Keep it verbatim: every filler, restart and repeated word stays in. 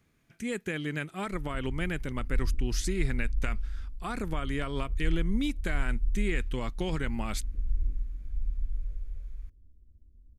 Tieteellinen arvailumenetelmä perustuu siihen, että arvailijalla ei ole mitään tietoa kohdemaasta.